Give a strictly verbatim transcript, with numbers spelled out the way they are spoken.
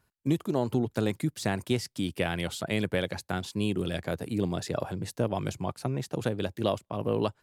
nyt kun on tullut tälleen kypsään keski-ikään, jossa en pelkästään sniiduille ja käytä ilmaisia ohjelmistoja, vaan myös maksan niistä usein vielä tilauspalveluilla,